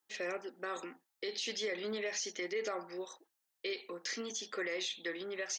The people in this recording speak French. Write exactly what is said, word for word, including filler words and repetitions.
Shepherd, baron, étudie à l'université d'Édimbourg et au Trinity College de l'université.